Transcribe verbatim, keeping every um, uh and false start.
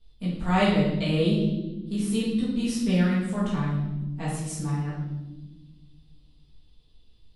In private, eh? He seemed to be sparing for time, as he smiled.